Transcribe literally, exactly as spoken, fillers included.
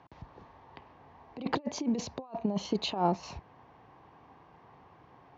прекрати бесплатно сейчас